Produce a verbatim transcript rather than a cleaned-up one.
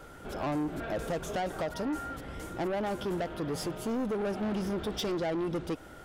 on uh, textile cotton, and when I came back to the city there was no reason to change. I knew the technique.